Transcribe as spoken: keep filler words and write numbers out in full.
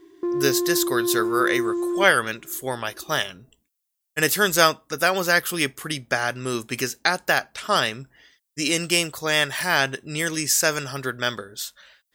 this Discord server a requirement for my clan. And it turns out that that was actually a pretty bad move, because at that time, the in-game clan had nearly seven hundred members.